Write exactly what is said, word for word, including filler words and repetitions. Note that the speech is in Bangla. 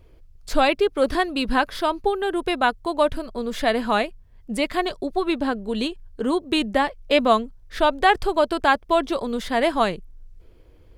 ছয়টি প্রধান বিভাগ সম্পূর্ণরূপে বাক্য গঠন অনুসারে হয়, যেখানে উপবিভাগগুলি রূপবিদ্যা এবং শব্দার্থগত তাৎপর্য অনুসারে হয়।